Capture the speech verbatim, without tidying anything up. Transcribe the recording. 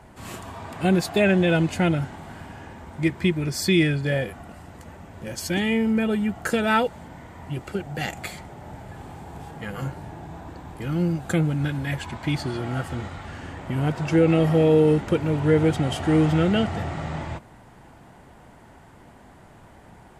understanding that I'm trying to get people to see is that that same metal you cut out, you put back. You know, you don't come with nothing extra pieces or nothing. You don't have to drill no holes, put no rivets, no screws, no nothing.